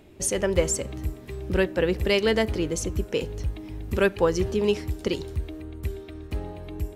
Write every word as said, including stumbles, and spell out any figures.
sedamdeset. Broj prvih pregleda trideset pet. Broj pozitivnih tri.